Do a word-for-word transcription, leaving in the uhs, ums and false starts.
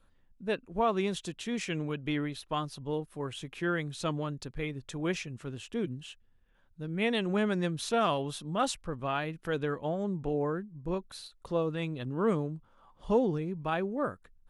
that while the institution would be responsible for securing someone to pay the tuition for the students, the men and women themselves must provide for their own board, books, clothing, and room wholly by work,